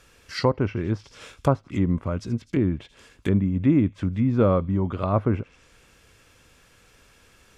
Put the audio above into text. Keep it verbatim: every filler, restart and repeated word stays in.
schottische ist, passt ebenfalls ins Bild. Denn die Idee zu dieser biografisch